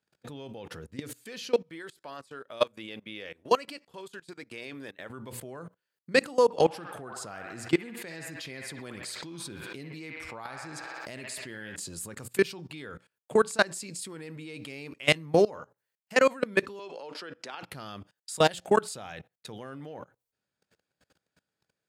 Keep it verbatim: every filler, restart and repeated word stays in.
Michelob Ultra, the official beer sponsor of the N B A. Want to get closer to the game than ever before? Michelob Ultra Courtside is giving fans the chance to win exclusive N B A prizes and experiences like official gear, courtside seats to an N B A game, and more. Head over to michelob ultra dot com slash courtside to learn more.